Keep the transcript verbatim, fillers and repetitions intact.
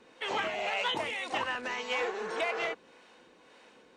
Get into the menu! Get it!